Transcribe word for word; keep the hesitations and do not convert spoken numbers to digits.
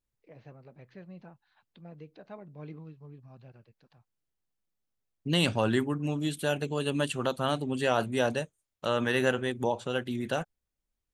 ऐसा मतलब एक्सेस नहीं था, तो मैं देखता था, बट बॉलीवुड मूवीज बहुत ज्यादा देखता था। नहीं, हॉलीवुड मूवीज तो यार देखो, जब मैं छोटा था ना तो मुझे आज भी याद है, अ, मेरे घर पे एक बॉक्स वाला टीवी था।